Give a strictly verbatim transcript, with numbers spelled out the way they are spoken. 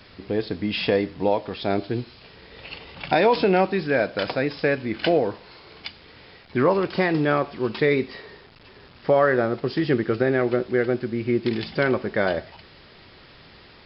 place a V-shaped block or something. I also noticed that, as I said before, the rotor cannot rotate farther than the position, because then we are going to be hitting the stern of the kayak.